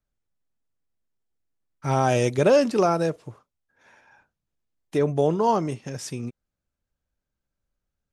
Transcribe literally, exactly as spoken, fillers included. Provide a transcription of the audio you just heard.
Ah, é grande lá, né, pô? Tem um bom nome, assim.